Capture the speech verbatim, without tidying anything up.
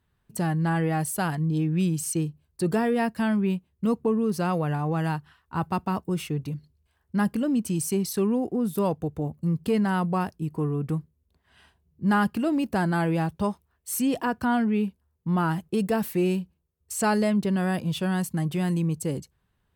kilomita narị asaa na iri ise tụgharịa aka nri n'okporo ụzọ awara awara Apapa Oshodi, na kilomita ise soro ụzọ ọpụpụ nke na-agba Ikorodu, na kilomita narị atọ si aka nri ma ị gafee Salem General Insurance Nigeria Limited.